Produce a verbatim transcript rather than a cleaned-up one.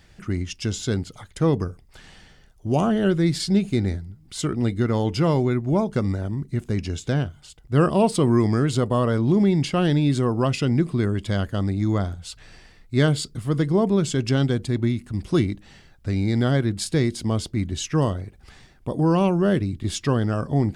Greece just since October. Why are they sneaking in? Certainly good old Joe would welcome them if they just asked. There are also rumors about a looming Chinese or Russian nuclear attack on the U S. Yes, for the globalist agenda to be complete, the United States must be destroyed. But we're already destroying our own